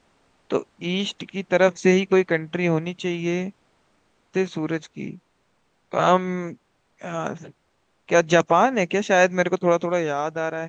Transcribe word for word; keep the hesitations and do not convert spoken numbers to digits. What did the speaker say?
तो ईस्ट की तरफ से ही कोई कंट्री होनी चाहिए ते सूरज की। हम, क्या जापान है क्या शायद, मेरे को थोड़ा थोड़ा याद आ रहा है।